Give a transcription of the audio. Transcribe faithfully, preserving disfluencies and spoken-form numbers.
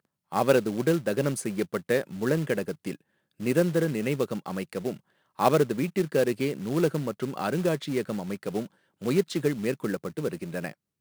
அவரது உடல் தகனம் செய்யப்பட்ட முளங்கடகத்தில் நிரந்தர நினைவகம் அமைக்கவும், அவரது வீட்டிற்கு அருகே நூலகம் மற்றும் அருங்காட்சியகம் அமைக்கவும் முயற்சிகள் மேற்கொள்ளப்பட்டு வருகின்றன.